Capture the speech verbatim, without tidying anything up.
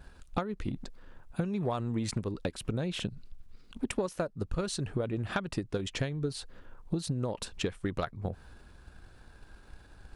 I repeat, only one reasonable explanation, which was that the person who had inhabited those chambers was not Geoffrey Blackmore.